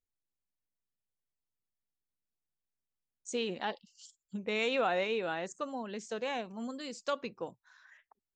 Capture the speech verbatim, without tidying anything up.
Sí, al- de ahí va, de ahí va. Es como la historia de un mundo distópico.